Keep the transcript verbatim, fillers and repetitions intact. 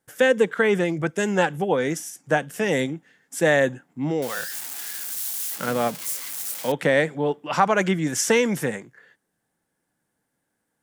fed the craving, but then that voice, that thing, said more. I thought, okay, well, how about I give you the same thing?